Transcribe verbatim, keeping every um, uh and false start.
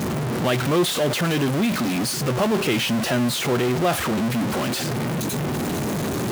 Like most alternative weeklies, the publication tends toward a left-wing viewpoint.